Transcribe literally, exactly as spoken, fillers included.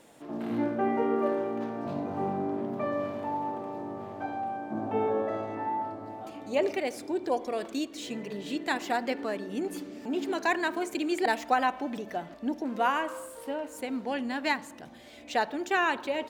El crescut, ocrotit și îngrijit așa de părinți, nici măcar n-a fost trimis la școala publică, nu cumva să se îmbolnăvească. Și atunci ceea